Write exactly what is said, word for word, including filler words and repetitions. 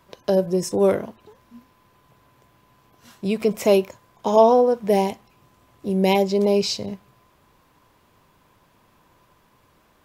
of this world. You can take all of that imagination